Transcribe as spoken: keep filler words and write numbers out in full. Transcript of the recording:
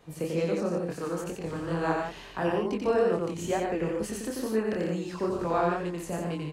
consejeros o de personas que te van a dar algún tipo de noticia, pero pues este es un enredijo y probablemente sea beneficioso